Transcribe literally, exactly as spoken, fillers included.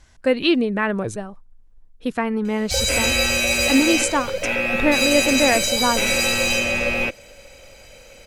"Good evening, mademoiselle," he finally managed to say, and then he stopped, apparently as embarrassed as I was.